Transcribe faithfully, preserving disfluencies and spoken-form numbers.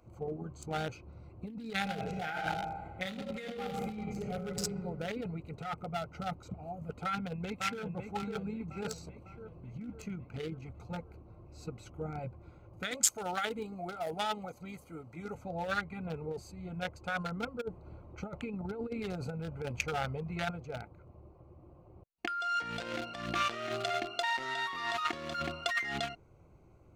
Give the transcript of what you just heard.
forward slash Indiana Chat, and you'll get my feeds every single day, and we can talk about trucks all the time. And make sure before you leave this YouTube page, you click subscribe. Thanks for riding along with me through beautiful Oregon, and we'll see you next time. Remember, trucking really is an adventure. I'm Indiana Jack.